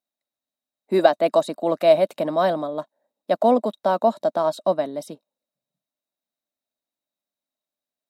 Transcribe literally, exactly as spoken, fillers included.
Hyvä tekosi kulkee hetken maailmalla ja kolkuttaa kohta taas ovellesi.